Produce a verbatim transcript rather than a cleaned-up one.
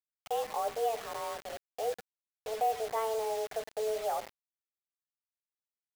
어디에 달아야 될지, 무대 디자인은 그 분위기 어떻게